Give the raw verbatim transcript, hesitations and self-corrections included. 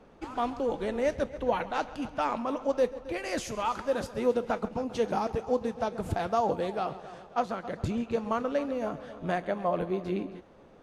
बंद हो गए ने ते तुहाडा कीता अमल उहदे किहड़े सुराख दे रस्ते उहदे तक पहुंचेगा ते उहदे तक फायदा होवेगा। असां क्या ठीक है मान लैने आ। मैं क्या मौलवी जी